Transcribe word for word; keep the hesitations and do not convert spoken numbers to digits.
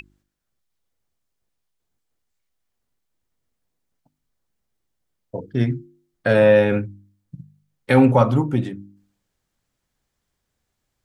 Ok. É, é um quadrúpede?